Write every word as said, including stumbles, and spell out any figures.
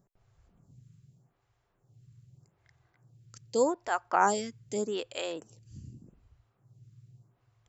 кто такая ториэль